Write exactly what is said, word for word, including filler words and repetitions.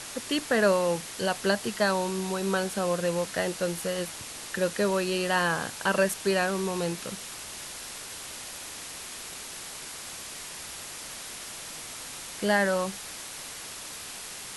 ti, pero la plática un muy mal sabor de boca, entonces creo que voy a ir a, a respirar un momento. Claro.